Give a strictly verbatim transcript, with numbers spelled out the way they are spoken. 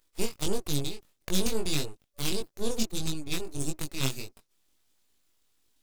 हे अनुक्रमे कोलंबियन आणि पूर्व कोलंबियन गृहपती आहेत.